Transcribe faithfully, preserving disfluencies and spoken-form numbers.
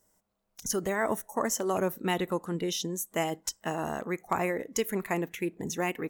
So there are, of course, a lot of medical conditions that uh, require different kind of treatments, right? Re-